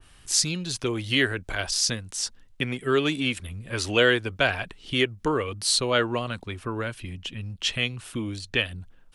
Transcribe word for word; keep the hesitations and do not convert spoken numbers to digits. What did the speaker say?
It seemed as though a year had passed since, in the early evening, as Larry the Bat, he had burrowed so ironically for refuge in Chang Fu's den,